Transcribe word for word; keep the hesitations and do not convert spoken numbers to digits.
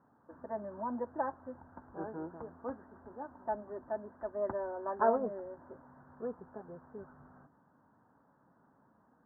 C'est la moins de place. Ah ouais, mm-hmm. c'est, ouais, c'est bien. Tandis, tandis qu'avec la, la ah, laine, oui. C'est... oui, c'est ça, bien sûr.